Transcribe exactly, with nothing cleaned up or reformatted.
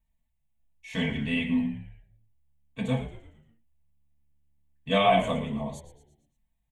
Schön gelegen. Bitte? Ja, Einfamilienhaus.